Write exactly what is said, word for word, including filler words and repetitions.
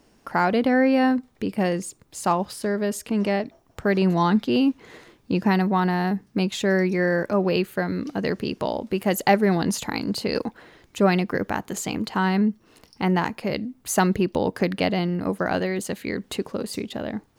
crowded area because self-service can get pretty wonky. You kind of want to make sure you're away from other people because everyone's trying to join a group at the same time. And that could, some people could get in over others if you're too close to each other.